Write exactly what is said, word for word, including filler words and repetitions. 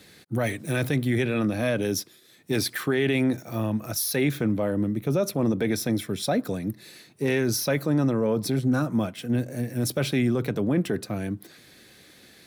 Right. And I think you hit it on the head is is creating um, a safe environment, because that's one of the biggest things for cycling is cycling on the roads. There's not much. And, and especially you look at the winter time,